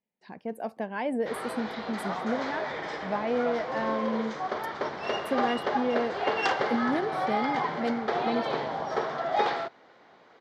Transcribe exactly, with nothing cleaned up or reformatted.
Tag. Jetzt auf der Reise ist es natürlich 'n bisschen schwieriger, weil, ähm, zum Beispiel in München, wenn wenn ich